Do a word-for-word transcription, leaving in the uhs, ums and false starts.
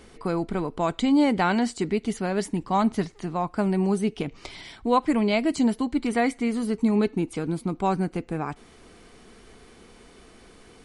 koje upravo počinje. Danas će biti svojevrsni koncert vokalne muzike. U okviru njega će nastupiti zaista izuzetni umetnici, odnosno poznate pevače.